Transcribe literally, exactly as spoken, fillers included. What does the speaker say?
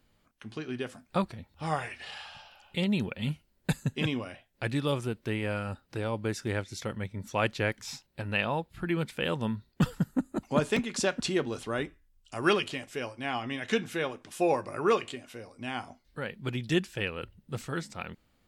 Completely different. Okay. All right. Anyway. anyway. I do love that they uh, they all basically have to start making fly checks, and they all pretty much fail them. Well, I think except Teoblith, right? I really can't fail it now. I mean, I couldn't fail it before, but I really can't fail it now. Right, but he did fail it the first time.